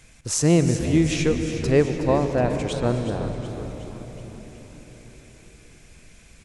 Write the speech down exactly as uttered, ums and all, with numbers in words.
The same if you shook the tablecloth after sundown.